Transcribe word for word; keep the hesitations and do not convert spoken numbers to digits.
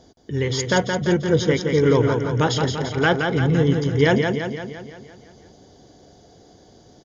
L'estat del projecte global va ser parlat en un editorial